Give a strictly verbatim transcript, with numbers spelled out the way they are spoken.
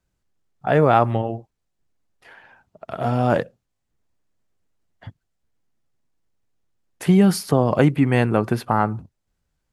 ايوه يا عم هو. آه. في يا اسطى اي بي مان لو تسمع عنه.